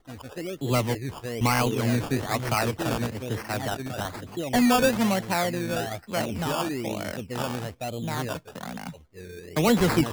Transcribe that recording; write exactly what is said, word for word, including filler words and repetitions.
level mild illnesses outside of pregnant, it just had that capacity. And what is the mortality rate right now for now with corona? I wanted to see